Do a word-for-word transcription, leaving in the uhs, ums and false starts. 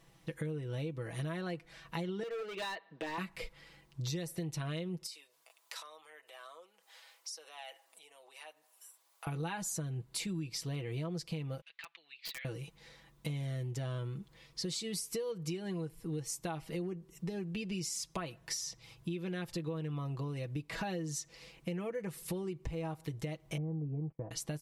the early labor. And I like, I literally got back just in time to calm her down so that, you know, we had our last son two weeks later. He almost came a, a couple weeks early. And um, so she was still dealing with, with stuff. It would there would be these spikes even after going to Mongolia, because in order to fully pay off the debt and the interest, that's